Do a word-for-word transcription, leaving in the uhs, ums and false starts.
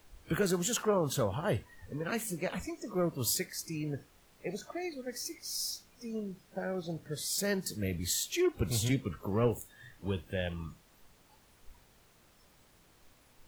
because it was just growing so high. I mean, I forget. I think the growth was sixteen. It was crazy. It was like sixteen thousand percent, maybe. Stupid, mm-hmm. stupid growth with um,